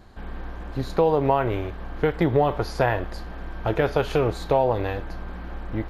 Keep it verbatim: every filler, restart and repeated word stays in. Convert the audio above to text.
You stole the money. fifty-one percent. I guess I should have stolen it. You